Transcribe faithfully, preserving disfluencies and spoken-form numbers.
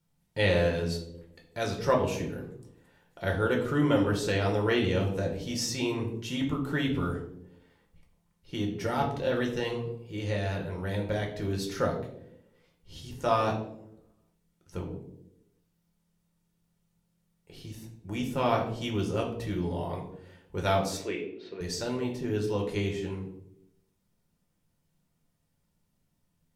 as as a troubleshooter. I heard a crew member say on the radio that he's seen Jeeper Creeper. He had dropped everything he had and ran back to his truck. He thought the he we thought he was up too long without sleep, so they sent me to his location.